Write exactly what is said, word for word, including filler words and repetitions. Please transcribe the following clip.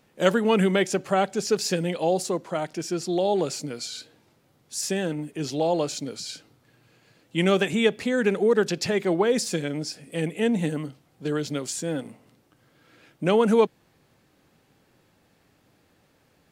Everyone who makes a practice of sinning also practices lawlessness. Sin is lawlessness. You know that he appeared in order to take away sins, and in him there is no sin. No one who